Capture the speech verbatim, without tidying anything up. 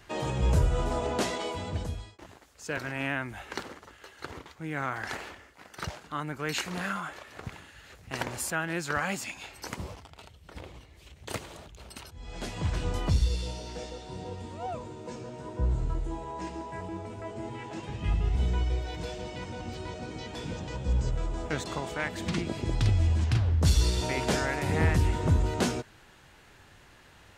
seven A M We are on the glacier now, and the sun is rising. There's Colfax Peak, fading right ahead.